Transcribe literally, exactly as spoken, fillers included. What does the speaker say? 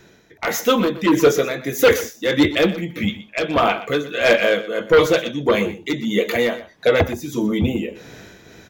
I still maintain since ninety-six. Yeah, the M P P, my president, Professor Eduboyin, Edi Yakaya, Kanatisi so we need.